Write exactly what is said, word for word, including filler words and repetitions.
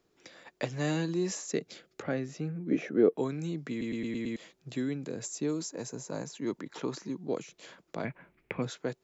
Analysts said pricing, which will only be reviewed during the sales exercise, will be closely watched by prospective